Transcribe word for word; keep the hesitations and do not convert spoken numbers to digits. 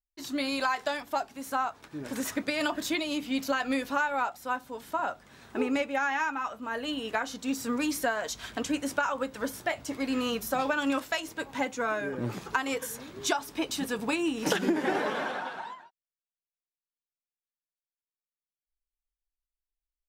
me, like, don't fuck this up, because this could be an opportunity for you to, like, move higher up. So I thought, fuck. I mean, maybe I am out of my league. I should do some research and treat this battle with the respect it really needs. So I went on your Facebook, Pedro, yeah. and it's just pictures of weed.